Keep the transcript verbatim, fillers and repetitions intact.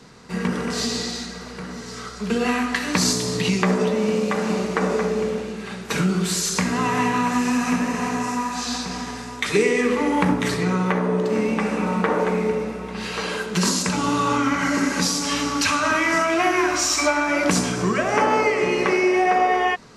Blackest beauty through skies, clear or cloudy, the stars, tireless lights, red.